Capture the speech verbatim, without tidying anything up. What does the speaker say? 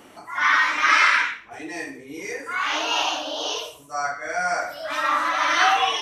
My name is